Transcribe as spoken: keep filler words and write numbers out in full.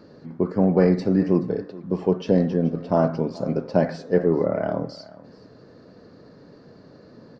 We can wait a little bit before changing the titles and the text everywhere else.